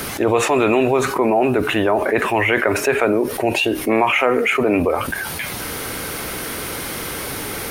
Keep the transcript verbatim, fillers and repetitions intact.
Il reçoit de nombreuses commandes de clients étrangers comme Stefano Conti, Marshall Schulenburg.